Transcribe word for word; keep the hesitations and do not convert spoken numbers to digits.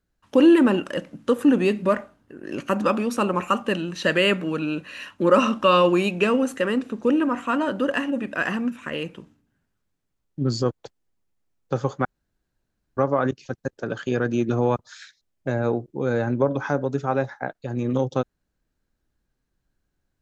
كل ما الطفل بيكبر لحد بقى بيوصل لمرحلة الشباب والمراهقة ويتجوز كمان، في كل مرحلة دور أهله بيبقى أهم في حياته. بالظبط. اتفق معاك. برافو عليك في الحته الاخيره دي اللي هو آه و- يعني برضو حابب اضيف عليها ح- يعني نقطه